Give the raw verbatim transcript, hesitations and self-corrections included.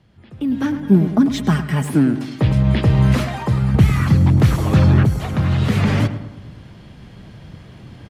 In Banken und Sparkassen.